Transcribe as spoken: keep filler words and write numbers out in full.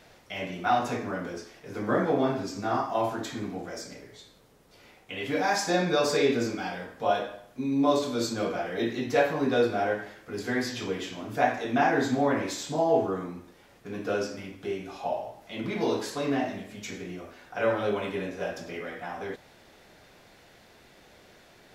and the Malintech marimbas is the Marimba one does not offer tunable resonators. And if you ask them, they'll say it doesn't matter, but most of us know better. It, it definitely does matter, but it's very situational. In fact, it matters more in a small room than it does in a big hall. And we will explain that in a future video. I don't really want to get into that debate right now. There's